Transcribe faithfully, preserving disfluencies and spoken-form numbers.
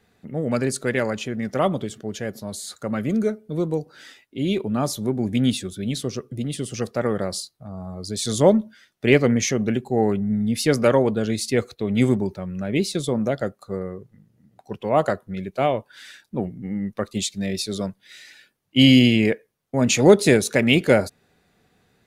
Ну, у мадридского Реала очередные травмы, то есть, получается, у нас Камавинга выбыл, и у нас выбыл Винисиус. Винисиус уже, Винисиус уже второй раз а, за сезон, при этом еще далеко не все здоровы, даже из тех, кто не выбыл там на весь сезон, да, как э, Куртуа, как Милитао, ну, практически на весь сезон. И у Анчелотти скамейка